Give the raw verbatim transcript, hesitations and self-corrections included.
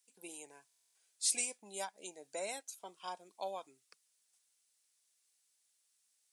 wiene, sliepen hja yn it bêd fan harren âlden.